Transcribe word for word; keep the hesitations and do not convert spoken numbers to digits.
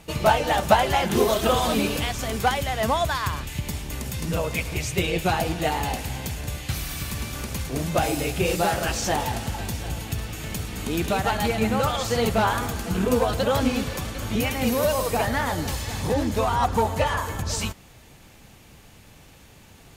Baila, baila el Jugotronic, es el baile de moda. No dejes de bailar, un baile que va a arrasar. Y para, y para quien, quien no lo sepa, Jugotronic tiene nuevo canal junto a Apoca.